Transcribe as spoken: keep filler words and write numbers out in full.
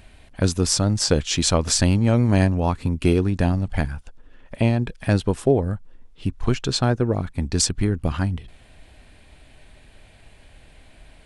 As the sun set, she saw the same young man walking gaily down the path, and, as before, he pushed aside the rock and disappeared behind it.